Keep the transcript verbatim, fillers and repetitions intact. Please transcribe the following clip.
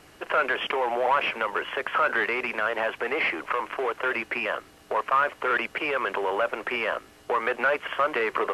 Thunderstorm watch number six hundred eighty-nine has been issued from four thirty p m or five thirty p m until eleven p m or midnight Sunday for the